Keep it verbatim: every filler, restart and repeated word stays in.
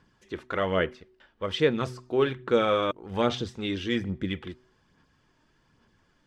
в кровати. Вообще, насколько ваша с ней жизнь переплетена?